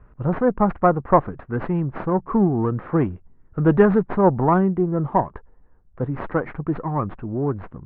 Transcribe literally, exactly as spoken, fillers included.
But as they passed by the prophet, they seemed so cool and free, and the desert so blinding and hot, that he stretched up his arms towards them,